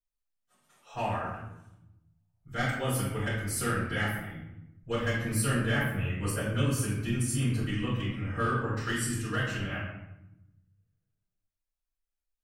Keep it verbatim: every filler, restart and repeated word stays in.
Hard. That wasn't what had concerned Daphne. What had concerned Daphne was that Millicent didn't seem to be looking in her or Tracy's direction at